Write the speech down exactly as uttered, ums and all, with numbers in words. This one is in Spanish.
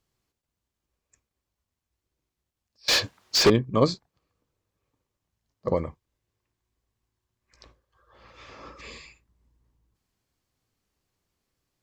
Sí, ¿no? Está bueno.